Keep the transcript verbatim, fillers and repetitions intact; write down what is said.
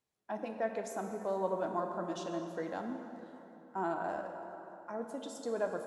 I think that gives some people a little bit more permission and freedom. Uh, I would say just do whatever